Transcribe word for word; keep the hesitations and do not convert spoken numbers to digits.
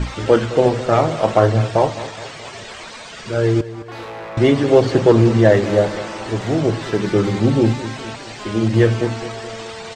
Você pode colocar a página falsa. Daí, em vez de você quando enviar ele para o Google, pro servidor do Google, ele envia por